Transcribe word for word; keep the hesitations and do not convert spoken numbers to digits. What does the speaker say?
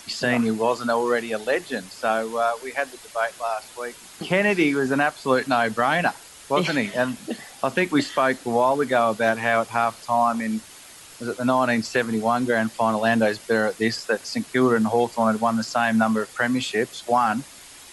seen who wasn't already a legend. So uh, we had the debate last week. Kennedy was an absolute no-brainer, wasn't he? And I think we spoke a while ago about how at half-time in, was it the nineteen seventy-one grand final, Lando's better at this, that St Kilda and Hawthorn had won the same number of premierships, one,